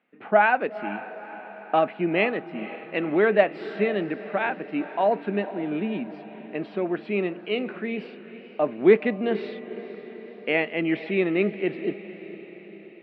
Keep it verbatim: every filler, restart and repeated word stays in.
depravity of humanity and where that sin and depravity ultimately leads. And so we're seeing an increase of wickedness, and, and you're seeing an in, it, it,